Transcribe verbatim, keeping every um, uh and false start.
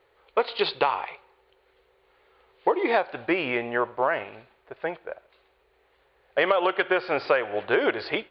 Let's just die. Where do you have to be in your brain to think that? And you might look at this and say, well, dude, is he